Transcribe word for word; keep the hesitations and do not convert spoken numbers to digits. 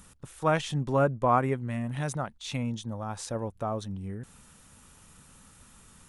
The flesh and blood body of man has not changed in the last several thousand years.